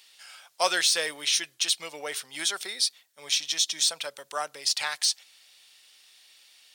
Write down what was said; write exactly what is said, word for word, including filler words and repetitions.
Others say we should just move away from user fees and we should just do some type of broad-based tax.